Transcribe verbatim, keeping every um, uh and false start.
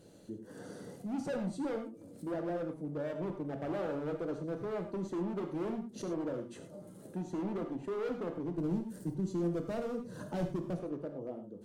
Y esa visión, voy a hablar de fundamentalmente una palabra de alta racionalidad, estoy seguro que él ya lo hubiera hecho. Estoy seguro que yo hoy, como presidente, estoy llegando tarde a este paso que estamos dando.